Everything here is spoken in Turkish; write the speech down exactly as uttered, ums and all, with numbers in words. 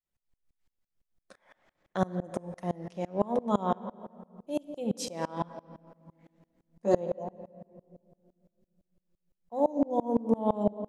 Anladım kanki. Valla ilginç ya. Böyle. Allah Allah.